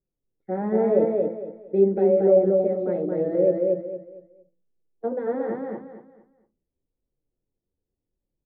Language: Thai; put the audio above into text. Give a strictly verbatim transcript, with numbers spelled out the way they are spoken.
ใช่บินไปลงเชียงใหม่เลยแล้วนะ